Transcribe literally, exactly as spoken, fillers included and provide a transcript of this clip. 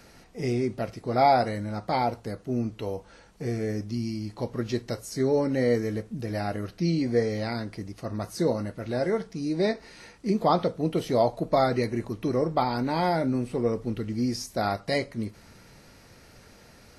e in particolare nella parte appunto eh, di coprogettazione delle, delle aree ortive e anche di formazione per le aree ortive, in quanto appunto si occupa di agricoltura urbana non solo dal punto di vista tecnico,